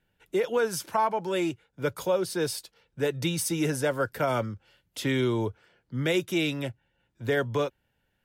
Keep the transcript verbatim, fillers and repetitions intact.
It was probably the closest that D C has ever come to making their book